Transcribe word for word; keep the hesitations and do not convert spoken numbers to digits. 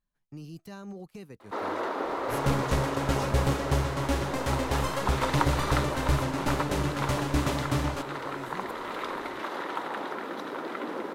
נהייתה מורכבת יותר.